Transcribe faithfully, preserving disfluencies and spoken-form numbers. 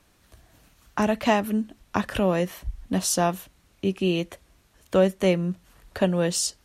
Ar y cefn ac roedd, nesaf, i gyd, doedd dim cynnwys